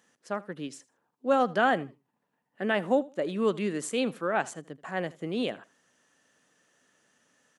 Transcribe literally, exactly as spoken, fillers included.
Socrates. Well done, and I hope that you will do the same for us at the Panathenaea.